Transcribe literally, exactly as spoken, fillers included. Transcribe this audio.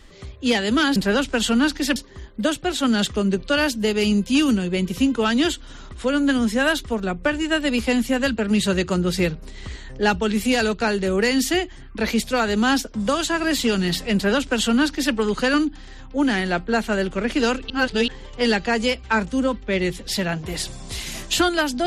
Y además, entre dos personas que se... Dos personas conductoras de veintiuno y veinticinco años fueron denunciadas por la pérdida de vigencia del permiso de conducir. La policía local de Ourense registró además dos agresiones entre dos personas que se produjeron, una en la Plaza del Corregidor y otra en la calle Arturo Pérez Serantes. Son las dos